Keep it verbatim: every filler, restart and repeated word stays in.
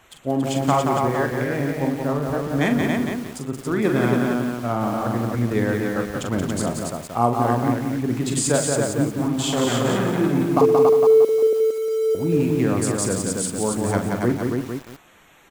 former Chicago Bear and former Carolina Commandment. So the three of them uh, are going to be there. They're going to get you set set week one show. We here on Success Network are going to have a great, great, great